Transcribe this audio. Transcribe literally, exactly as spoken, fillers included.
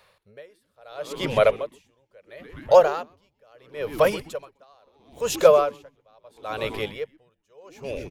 میں اس خراش کی مرمت شروع کرنے اور آپ کی گاڑی میں وہی چمکدار خوشگوار شکل واپس لانے کے لیے پرجوش ہوں۔